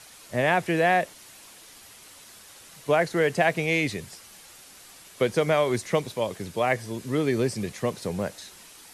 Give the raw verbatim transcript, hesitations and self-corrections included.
And after that, blacks were attacking Asians. But somehow it was Trump's fault because blacks really listened to Trump so much.